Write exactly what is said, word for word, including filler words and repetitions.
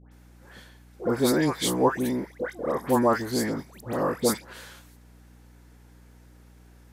With an ink and working uh, for magazine, Harrison.